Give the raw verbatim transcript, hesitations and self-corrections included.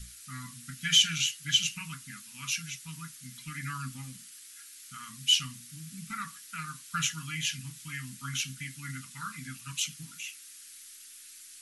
Um, but this is this is public now. The lawsuit is public, including our involvement. Um, so we'll, we'll put up our press release, and hopefully it will bring some people into the party that will help support us.